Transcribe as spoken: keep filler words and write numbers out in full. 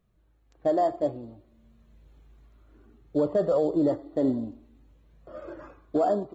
فلا تهنوا وتدعوا إلى السلم وأنتم